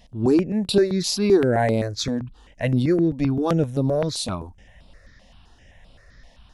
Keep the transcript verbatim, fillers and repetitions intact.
"Wait until you see her," I answered, "and you will be one of them also."